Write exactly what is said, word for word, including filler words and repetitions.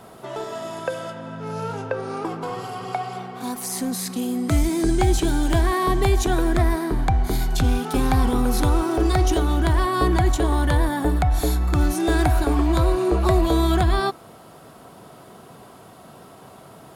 Afsuski dil bechora bechora chekar ozor nachora nachora ko'zlar hamon ovora.